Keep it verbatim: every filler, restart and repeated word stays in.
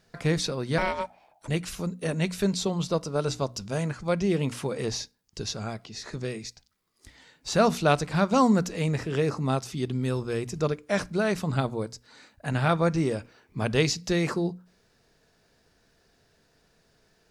heeft ze al jaren. En ik, vond, en ik vind soms dat er wel eens wat te weinig waardering voor is, tussen haakjes, geweest. Zelf laat ik haar wel met enige regelmaat via de mail weten dat ik echt blij van haar word en haar waardeer. Maar deze tegel